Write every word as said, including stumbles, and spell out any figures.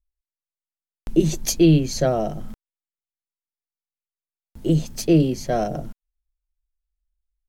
იწისა იწისა